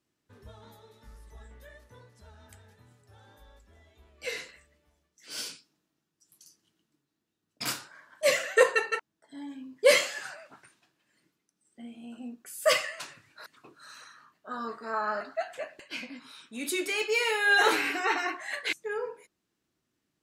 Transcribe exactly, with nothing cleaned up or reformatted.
Thanks. Oh God. YouTube debut.